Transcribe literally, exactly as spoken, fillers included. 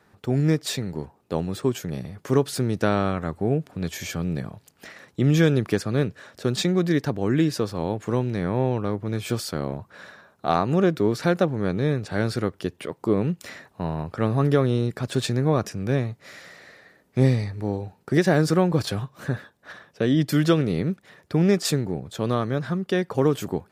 동네 친구 너무 소중해 부럽습니다 라고 보내주셨네요. 임주연님께서는 전 친구들이 다 멀리 있어서 부럽네요 라고 보내주셨어요. 아무래도 살다 보면은 자연스럽게 조금 어, 그런 환경이 갖춰지는 것 같은데 예, 뭐 그게 자연스러운 거죠. 자, 이둘정님 동네 친구 전화하면 함께 걸어주고